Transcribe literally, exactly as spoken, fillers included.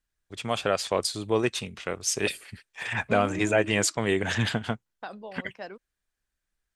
Vou te mostrar as fotos dos boletins pra você dar umas risadinhas Hum, comigo. tá bom, eu quero.